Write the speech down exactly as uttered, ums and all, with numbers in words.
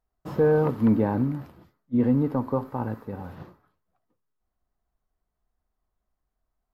Sœur d'Ingann, y régnait encore par la terreur.